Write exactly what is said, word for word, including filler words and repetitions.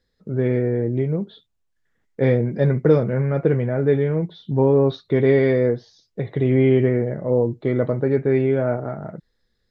de Linux, en, en- perdón, en una terminal de Linux, vos querés escribir eh, o que la pantalla te diga